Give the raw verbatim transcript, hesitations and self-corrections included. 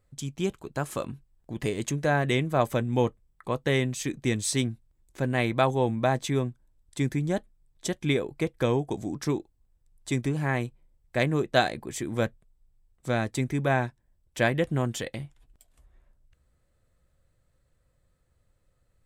chi tiết của tác phẩm. Cụ thể chúng ta đến vào phần một có tên Sự tiền sinh. Phần này bao gồm ba chương. Chương thứ nhất, chất liệu kết cấu của vũ trụ. Chương thứ hai, cái nội tại của sự vật. Và chương thứ ba, trái đất non trẻ.